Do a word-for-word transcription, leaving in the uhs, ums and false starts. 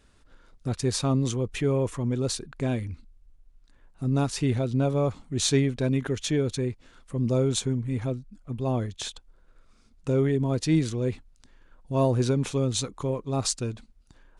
that his hands were pure from illicit gain, and that he had never received any gratuity from those whom he had obliged, though he might easily, while his influence at court lasted,